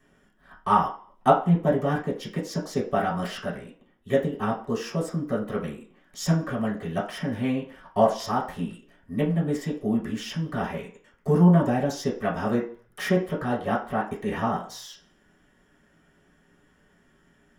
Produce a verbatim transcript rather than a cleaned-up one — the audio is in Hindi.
आप अपने परिवार के चिकित्सक से परामर्श करें यदि आपको श्वसन तंत्र में संक्रमण के लक्षण हैं और साथ ही निम्न में से कोई भी शंका है। कोरोना वायरस से प्रभावित क्षेत्र का यात्रा इतिहास।